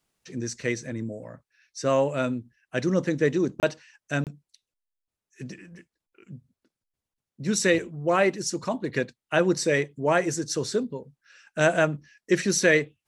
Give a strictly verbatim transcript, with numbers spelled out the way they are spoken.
in this case anymore. So um, I do not think they do it. But um, you say why it is so complicated. I would say, why is it so simple? Uh, um, if you say